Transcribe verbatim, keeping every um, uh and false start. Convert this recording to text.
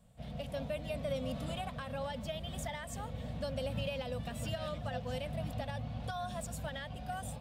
Estén pendientes de mi Twitter, arroba Janie Lizarazo, donde les diré la locación para poder entrevistar a todos esos fanáticos.